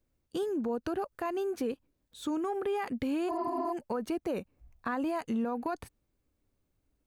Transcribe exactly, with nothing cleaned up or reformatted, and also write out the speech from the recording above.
ᱤᱧ ᱵᱚᱛᱚᱨᱚᱜ ᱠᱟᱹᱱᱟᱹᱧ ᱡᱮ ᱥᱩᱱᱩᱢ ᱨᱮᱭᱟᱜ ᱰᱷᱮᱨ ᱜᱚᱱᱚᱝ ᱚᱡᱮᱛᱮ ᱟᱞᱮᱭᱟᱜ ᱞᱚᱜᱚᱫ